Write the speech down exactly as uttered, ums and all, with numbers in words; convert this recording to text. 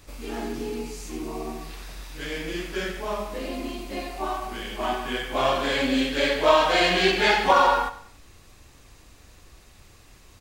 grandissimo. Venite qua, venite qua, venite qua, venite qua, venite qua.